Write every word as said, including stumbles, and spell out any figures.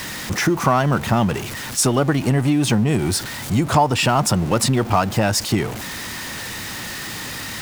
True crime or comedy, celebrity interviews or news, you call the shots on what's in your podcast queue.